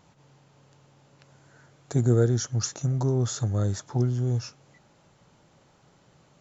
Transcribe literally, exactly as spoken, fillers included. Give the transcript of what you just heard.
ты говоришь мужским голосом а используешь